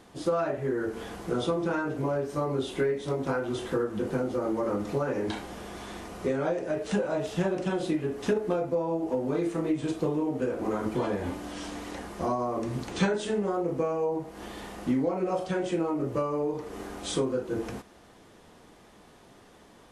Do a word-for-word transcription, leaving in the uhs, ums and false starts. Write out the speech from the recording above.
Side here. Now sometimes my thumb is straight, sometimes it's curved, depends on what I'm playing. And I, I, t I have a tendency to tip my bow away from me just a little bit when I'm playing. Um, tension on the bow, you want enough tension on the bow so that the